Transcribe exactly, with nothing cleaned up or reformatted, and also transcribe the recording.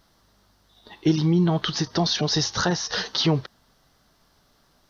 éliminant toutes ces tensions, ces stress qui ont